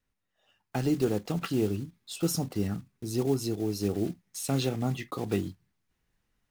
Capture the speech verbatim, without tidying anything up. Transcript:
Allée de la Templierie, soixante et un, zéro zéro zéro Saint-Germain-du-Corbéis